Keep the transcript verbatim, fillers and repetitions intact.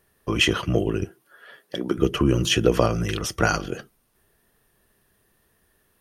Zaciągały się chmury, jakby gotując się do walnej rozprawy.